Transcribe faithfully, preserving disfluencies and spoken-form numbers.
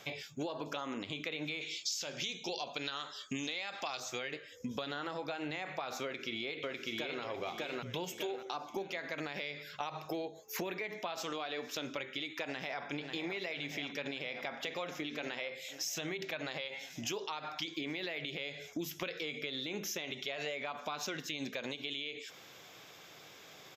वो अब काम नहीं करेंगे। सभी को अपना नया पासवर्ड बनाना होगा, नया पासवर्ड क्रिएट करना होगा करना दोस्तों आपको क्या करना है, आपको फॉरगेट पासवर्ड वाले ऑप्शन पर क्लिक करना है, अपनी ईमेल आईडी फिल करनी है, कैप्चा कोड फिल करना है, सबमिट करना है। जो आपकी ईमेल आईडी है उस पर एक लिंक सेंड किया जाएगा पासवर्ड चेंज करने के लिए।